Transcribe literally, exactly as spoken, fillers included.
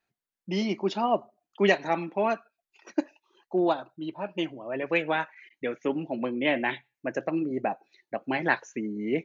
ดีกูชอบกูอยากทำเพราะว่ากูอะมีภาพในหัวไว้แล้วเว้ยว่าเดี๋ยวซุ้มของมึงเนี่ยนะมันจะต้องมีแบบดอกไม้หลากสี